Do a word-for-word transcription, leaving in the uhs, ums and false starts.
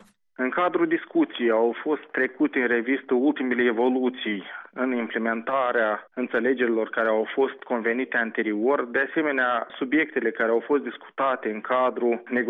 În cadrul discuției au fost trecute în revistă ultimele evoluții în implementarea înțelegerilor care au fost convenite anterior. De asemenea, subiectele care au fost discutate în cadrul negocierilor